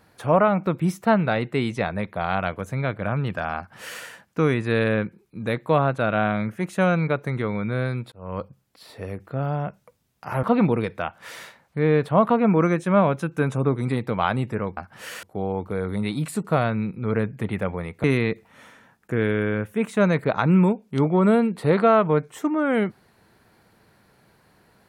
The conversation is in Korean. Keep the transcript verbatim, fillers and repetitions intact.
저랑 또 비슷한 나이대이지 않을까라고 생각을 합니다. 또 이제 내꺼 하자랑 픽션 같은 경우는 저 제가 아, 정확하긴 모르겠다. 그 정확하긴 모르겠지만 어쨌든 저도 굉장히 또 많이 들어가고 그 굉장히 익숙한 노래들이다 보니까 그, 그 픽션의 그 안무 요거는 제가 뭐 춤을